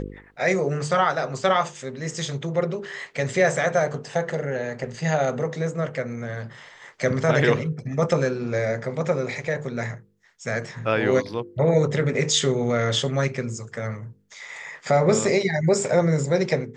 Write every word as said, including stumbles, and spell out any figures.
ايوه، ومصارعه، لا مصارعه في بلاي ستيشن اتنين برضو كان فيها ساعتها، كنت فاكر آه، كان فيها بروك ليزنر، كان آه، كان بتاع ده، كان ايه، ايوه، كان بطل ال... كان بطل الحكايه كلها ساعتها، ايوه بالظبط. وهو وتريبل اتش وشون مايكلز والكلام ده. فبص اه ايه يعني، بص انا بالنسبه لي كانت